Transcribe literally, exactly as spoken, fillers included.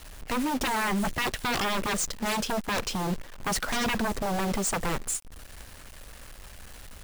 Every day of the fateful August nineteen fourteen was crowded with momentous events.